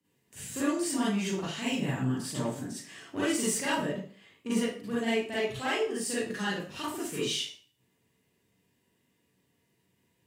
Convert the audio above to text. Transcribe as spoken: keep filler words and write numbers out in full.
filmed some unusual behaviour amongst dolphins. What he's discovered is that when they, they play with a certain kind of pufferfish,